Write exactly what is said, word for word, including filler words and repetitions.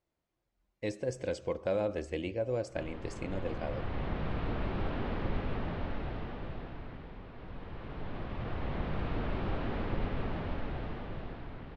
Esta es transportada desde el hígado hasta el intestino delgado.